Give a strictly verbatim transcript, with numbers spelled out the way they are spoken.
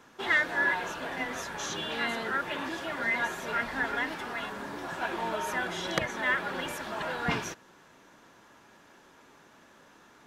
We have her is because she has a broken humerus on her left wing, so she is not releasable. But